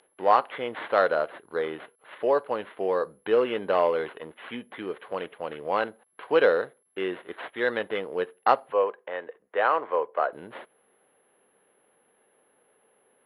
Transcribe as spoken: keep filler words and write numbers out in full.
blockchain startups raised four point four billion dollars in Q two of twenty twenty-one. Twitter is experimenting with upvote and downvote buttons.